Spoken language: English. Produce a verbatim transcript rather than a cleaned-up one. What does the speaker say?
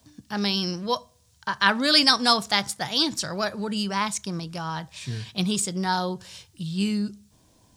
I mean, what? I really don't know if that's the answer. What What are you asking me, God? Sure. And he said, no, you